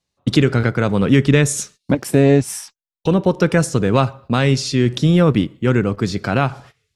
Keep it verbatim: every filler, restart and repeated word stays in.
生きる科学ラボのゆうきです。マックスです。このポッドキャストでは毎週金曜日夜ろくじから